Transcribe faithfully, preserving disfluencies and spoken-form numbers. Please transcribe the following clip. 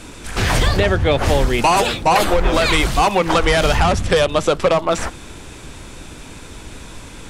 Never go full reach. Mom, mom wouldn't let me. Mom wouldn't let me out of the house today unless I put on my.